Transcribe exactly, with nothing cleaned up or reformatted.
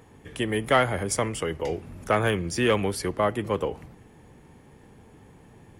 結美街係喺深水埗，但係唔知有冇小巴經嗰度。